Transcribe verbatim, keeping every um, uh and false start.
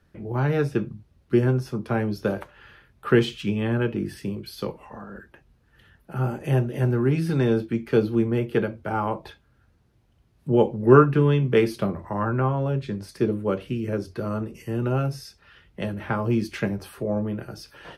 Why has it been sometimes that Christianity seems so hard? Uh, and, and the reason is because we make it about what we're doing based on our knowledge instead of what he has done in us and how he's transforming us.